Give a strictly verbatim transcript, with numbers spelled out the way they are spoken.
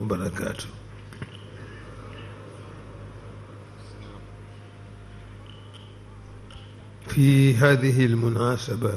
وبركاته. في هذه المناسبة